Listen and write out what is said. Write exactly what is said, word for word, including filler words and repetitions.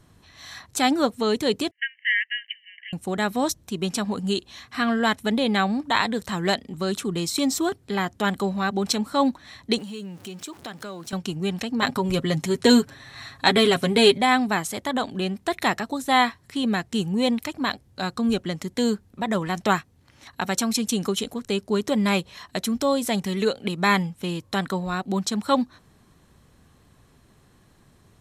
Trái ngược với thời tiết thành phố Davos thì bên trong hội nghị, hàng loạt vấn đề nóng đã được thảo luận với chủ đề xuyên suốt là toàn cầu hóa bốn chấm không, định hình kiến trúc toàn cầu trong kỷ nguyên cách mạng công nghiệp lần thứ tư. À, đây là vấn đề đang và sẽ tác động đến tất cả các quốc gia khi mà kỷ nguyên cách mạng à, công nghiệp lần thứ tư bắt đầu lan tỏa. À, và trong chương trình Câu chuyện quốc tế cuối tuần này, à, chúng tôi dành thời lượng để bàn về toàn cầu hóa bốn chấm không.